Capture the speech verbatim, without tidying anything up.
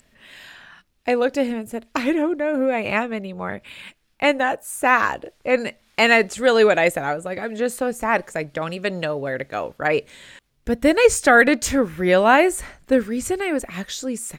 I looked at him and said, I don't know who I am anymore. And that's sad. And and it's really what I said. I was like, I'm just so sad because I don't even know where to go, right? But then I started to realize the reason I was actually sad